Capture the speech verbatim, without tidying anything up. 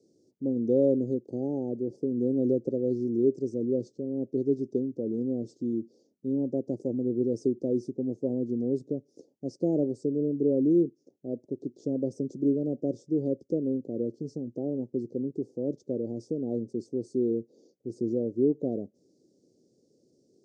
mandando recado, ofendendo ali através de letras ali, acho que é uma perda de tempo ali, né? Acho que nenhuma plataforma deveria aceitar isso como forma de música. Mas, cara, você me lembrou ali a época que tinha bastante briga na parte do rap também, cara. E aqui em São Paulo, uma coisa que é muito forte, cara, é Racionais. Não sei se você, você já ouviu, cara.